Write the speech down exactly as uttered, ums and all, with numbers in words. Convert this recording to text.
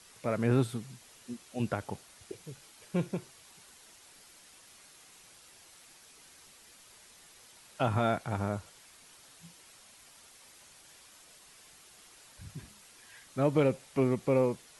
Para mí eso es un, un taco. Ajá, ajá. No, pero, pero, pero